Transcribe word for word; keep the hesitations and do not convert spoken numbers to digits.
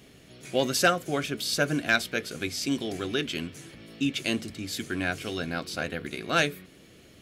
While the South worships seven aspects of a single religion, each entity supernatural and outside everyday life,